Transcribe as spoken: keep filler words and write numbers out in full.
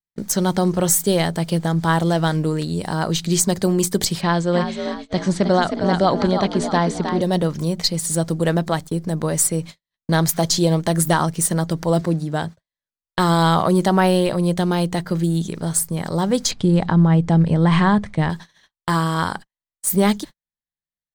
co na tom prostě je, tak je tam pár levandulí a už když jsme k tomu místu přicházeli, tak jsem se byla, nebyla úplně tak jistá, jestli půjdeme dovnitř, jestli za to budeme platit, nebo jestli nám stačí jenom tak z dálky se na to pole podívat. A oni tam mají, oni tam mají takový vlastně lavičky a mají tam i lehátka a z nějaký